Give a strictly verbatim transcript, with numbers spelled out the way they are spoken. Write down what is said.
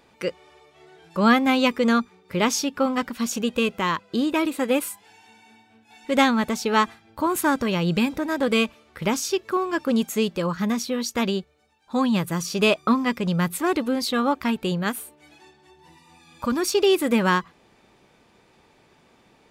ク。ご案内役のクラシック音楽ファシリテーター飯田理沙です。普段私はコンサートやイベントなどでクラシック音楽についてお話をしたり、本や雑誌で音楽にまつわる文章を書いています。このシリーズでは